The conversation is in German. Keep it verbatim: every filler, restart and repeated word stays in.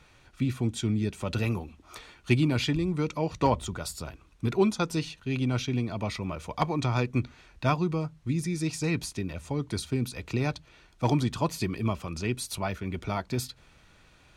Wie funktioniert Verdrängung? Regina Schilling wird auch dort zu Gast sein. Mit uns hat sich Regina Schilling aber schon mal vorab unterhalten darüber, wie sie sich selbst den Erfolg des Films erklärt, warum sie trotzdem immer von Selbstzweifeln geplagt ist